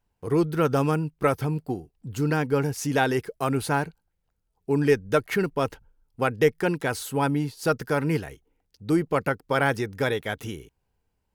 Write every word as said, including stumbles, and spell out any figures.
रुद्रदमन प्रथमको जुनागढ शिलालेखअनुसार उनले दक्षिणपथ वा डेक्कनका स्वामी सतकर्नीलाई दुई पटक पराजित गरेका थिए।